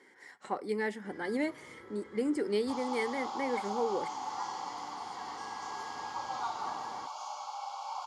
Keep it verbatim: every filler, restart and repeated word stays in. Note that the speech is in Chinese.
好，应该是很难，因为你零九年、一零年那那个时候我。